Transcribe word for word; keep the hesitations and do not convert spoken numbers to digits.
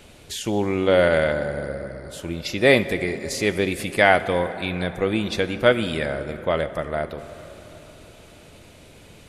sul, eh, sull'incidente che si è verificato in provincia di Pavia, del quale ha parlato